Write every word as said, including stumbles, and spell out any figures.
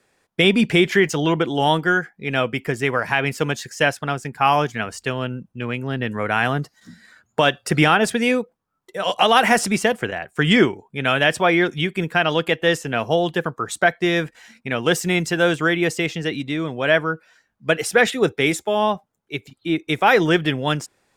maybe Patriots a little bit longer, you know, because they were having so much success when I was in college and I was still in New England and Rhode Island. But to be honest with you, a lot has to be said for that, for you. You know, that's why you're, you can kind of look at this in a whole different perspective, you know, listening to those radio stations that you do and whatever. But especially with baseball, if if I lived in one